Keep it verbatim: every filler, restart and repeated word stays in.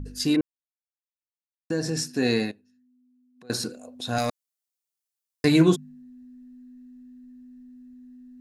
Sí, es este, pues, o sea, seguir buscando